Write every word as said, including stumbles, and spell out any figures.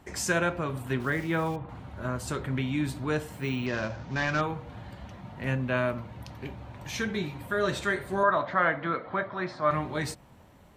setup of the radio uh, so it can be used with the uh, Nano, and um, it should be fairly straightforward. I'll try to do it quickly so I don't waste